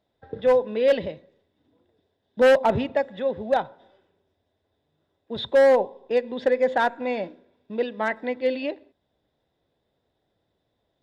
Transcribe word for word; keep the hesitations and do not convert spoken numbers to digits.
जो मेल है वो अभी तक जो हुआ उसको एक दूसरे के साथ में मिल बांटने के लिए